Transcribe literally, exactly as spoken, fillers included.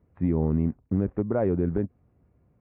Nel febbraio del venti